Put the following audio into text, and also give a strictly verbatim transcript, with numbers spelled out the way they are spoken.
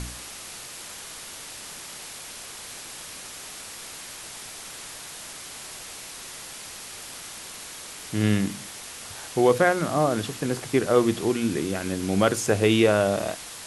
امم هو فعلا اه انا شفت ناس كتير قوي بتقول يعني الممارسة هي